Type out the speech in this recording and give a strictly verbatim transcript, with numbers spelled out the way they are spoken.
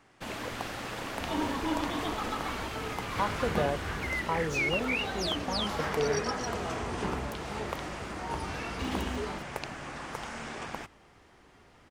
After that, I went to find the boat.